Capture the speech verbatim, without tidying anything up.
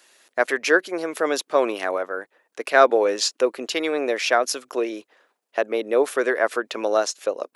After jerking him from his pony, however, the cowboys, though continuing their shouts of glee, had made no further effort to molest Philip.